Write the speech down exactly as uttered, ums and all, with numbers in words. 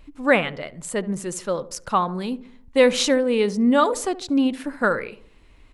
"Brandon," said Missus Phillips calmly, "there surely is no such need for hurry."